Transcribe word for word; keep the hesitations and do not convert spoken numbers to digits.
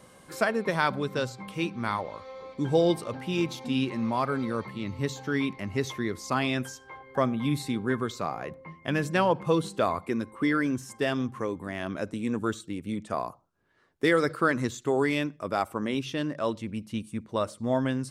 Excited to have with us Kate Maurer, who holds a P H D in modern European history and history of science from U C Riverside, and is now a postdoc in the Queering STEM program at the University of Utah. They are the current historian of affirmation, L G B T Q plus Mormons,